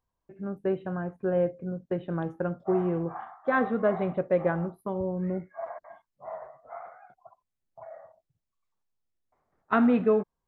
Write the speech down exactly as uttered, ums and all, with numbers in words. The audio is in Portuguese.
que nos deixa mais leve, que nos deixa mais tranquilo, que ajuda a gente a pegar no sono. Amiga, eu